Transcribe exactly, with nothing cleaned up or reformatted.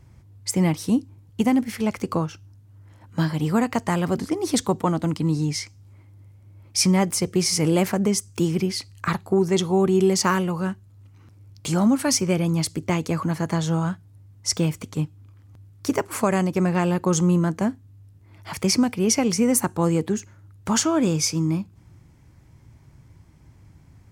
Στην αρχή ήταν επιφυλακτικός, μα γρήγορα κατάλαβα ότι δεν είχε σκοπό να τον κυνηγήσει. Συνάντησε επίσης ελέφαντες, τίγρεις, αρκούδες, γορίλες, άλογα. Τι όμορφα σιδερένια σπιτάκια έχουν αυτά τα ζώα, σκέφτηκε. Κοίτα που φοράνε και μεγάλα κοσμήματα. Αυτές οι μακριές αλυσίδες στα πόδια τους, πόσο ωραίες είναι.